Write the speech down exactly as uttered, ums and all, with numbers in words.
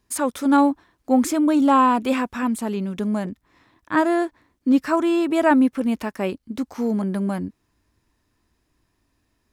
सावथुनाव गंसे मैला देहा फाहामसालि नुदोंमोन आरो निखावरि बेरामिफोरनि थाखाय दुखु मोनदोंमोन।